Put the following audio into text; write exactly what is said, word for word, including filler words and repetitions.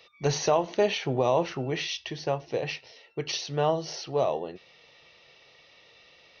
The selfish Welsh wish to sell fish, which smells well when